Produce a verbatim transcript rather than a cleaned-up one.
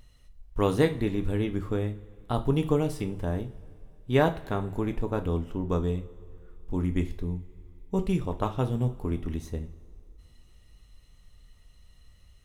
Project ডেলিভাৰীৰ বিষয়ে আপুনি কৰা চিন্তাই ইয়াত কাম কৰি থকা দলটোৰ বাবে পৰিৱেশটো অতি হতাশাজনক কৰি তুলিছে।